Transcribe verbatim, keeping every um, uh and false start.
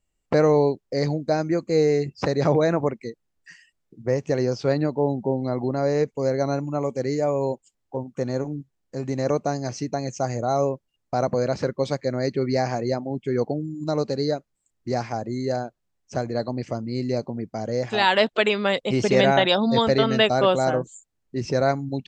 pero es un cambio que sería bueno porque, bestia, yo sueño con, con alguna vez poder ganarme una lotería o con tener un, el dinero tan así, tan exagerado para poder hacer cosas que no he hecho, viajaría mucho. Yo con una lotería viajaría, saldría con mi familia, con mi pareja, Claro, experime- quisiera experimentarías un montón de experimentar, claro, cosas. quisiera